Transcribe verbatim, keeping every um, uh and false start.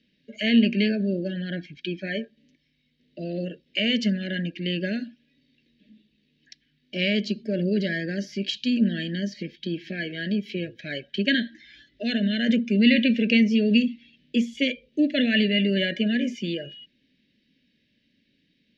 तो एल निकलेगा वो होगा हमारा फिफ्टी फाइव और एच हमारा निकलेगा एच इक्वल हो जाएगा सिक्सटी माइनस फिफ्टी फाइव यानी फाइव, ठीक है ना। और हमारा जो क्यूमुलेटिव फ्रिक्वेंसी होगी इससे ऊपर वाली वैल्यू हो जाती है हमारी सी एफ।